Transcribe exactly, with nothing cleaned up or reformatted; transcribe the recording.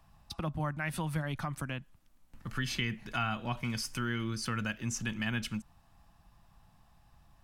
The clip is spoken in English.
hospital board, and I feel very comforted. Appreciate uh, walking us through sort of that incident management